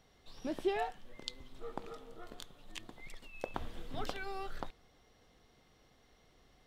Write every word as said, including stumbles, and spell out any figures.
Monsieur? Bonjour.